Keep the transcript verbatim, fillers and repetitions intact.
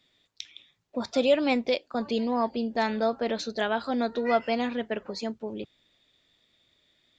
Posteriormente continuó pintando, pero su trabajo no tuvo apenas repercusión pública.